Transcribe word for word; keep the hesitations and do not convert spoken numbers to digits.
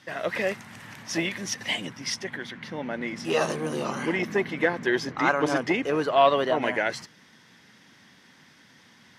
Yeah, okay. So you can see, dang it, these stickers are killing my knees. Yeah, they really are. What do you think you got there? Is it deep? I don't was know. it deep? It was all the way down. Oh my there. gosh.